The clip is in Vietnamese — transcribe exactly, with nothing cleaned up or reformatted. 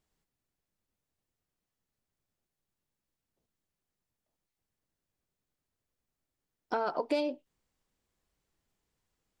Ờ, ok.